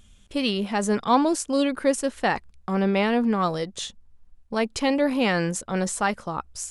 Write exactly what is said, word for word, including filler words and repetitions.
Pity has an almost ludicrous effect on a man of knowledge, like tender hands on a cyclops.